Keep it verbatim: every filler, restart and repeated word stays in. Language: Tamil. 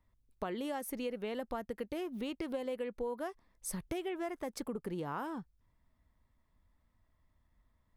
பள்ளி ஆசிரியர் வேலை பார்த்துக்கிட்டே வீட்டு வேலைகள் போக சட்டைகள் வேற தச்சு கொடுக்கறியா?